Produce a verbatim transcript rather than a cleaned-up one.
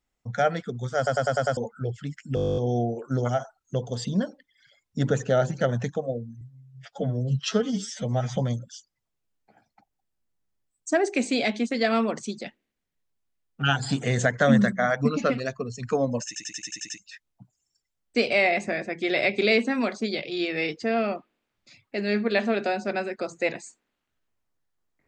con carne y con cosas, lo, lo, fri- lo, lo, ha- lo cocinan y pues queda básicamente como, un- como un chorizo más o menos. ¿Sabes que sí? Aquí se llama morcilla. Ah, sí, exactamente. Acá algunos también la conocen como morcilla. Sí, sí, sí, sí, sí, sí. Sí, eso es. Aquí le, aquí le dicen morcilla y de hecho es muy popular sobre todo en zonas de costeras.